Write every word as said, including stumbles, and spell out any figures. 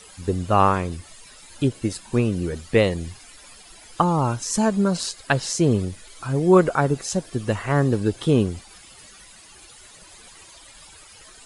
been thine, if this queen you had been. Ah, sad must I sing, I would I'd accepted the hand of the king.